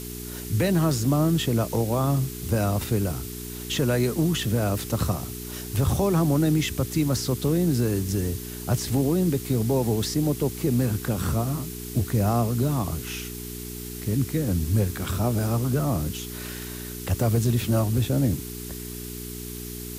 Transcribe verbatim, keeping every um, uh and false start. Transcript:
בין הזמן של האורה והאפלה, של הייאוש וההבטחה, וכל המוני משפטים הסותרים זה את זה, הצבורים בקרבו ועושים אותו כמרקחה וכהר געש. כן, כן, מרקחה והר געש. כתב את זה לפני הרבה שנים.